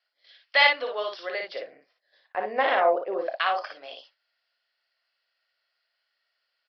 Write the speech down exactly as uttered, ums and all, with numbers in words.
then the world's religions, and now it was alchemy.